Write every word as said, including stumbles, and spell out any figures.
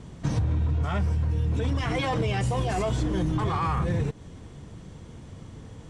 啊，对面还有两个东亚老师的苍狼。